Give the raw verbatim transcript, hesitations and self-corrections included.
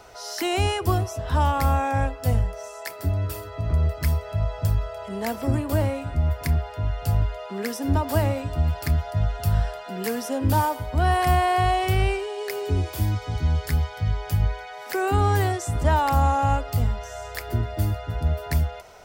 She was heartless in every way. I'm losing my way. I'm losing my way through this darkness.